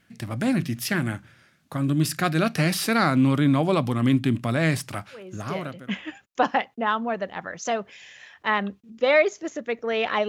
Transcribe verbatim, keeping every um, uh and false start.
Va bene Tiziana, quando mi scade la tessera non rinnovo l'abbonamento in palestra. Always Laura did, però... but now more than ever. So um, very specifically, I